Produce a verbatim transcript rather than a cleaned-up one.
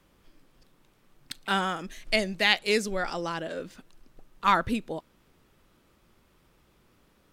Um, and that is where a lot of our people